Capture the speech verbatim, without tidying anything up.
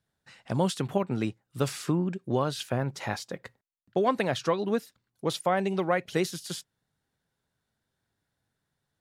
And most importantly, the food was fantastic. But one thing I struggled with was finding the right places to